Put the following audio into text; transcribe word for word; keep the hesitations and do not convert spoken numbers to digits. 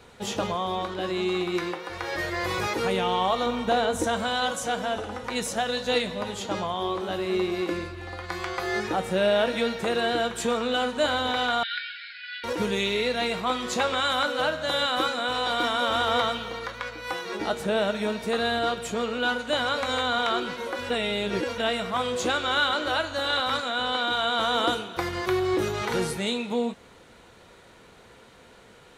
şamalları hayalımda seher seher eser ceyhun şamalları atır gül terip çöllerde gülü reyhan çemenlerden atır gül terip çöllerden değil reyhan çemenlerden bizning bu